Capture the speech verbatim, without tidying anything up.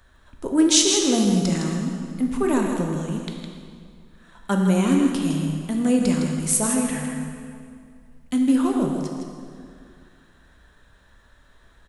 But when she had lain down and put out the light, a man came and lay down beside her. And behold,